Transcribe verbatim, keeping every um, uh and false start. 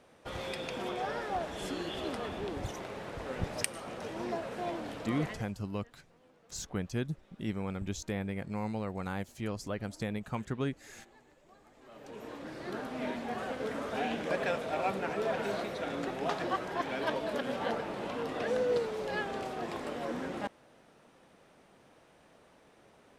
I do tend to look squinted, even when I'm just standing at normal or when I feel like I'm standing comfortably.